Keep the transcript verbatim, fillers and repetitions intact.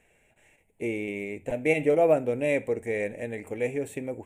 Y también yo lo abandoné porque en, en el colegio sí me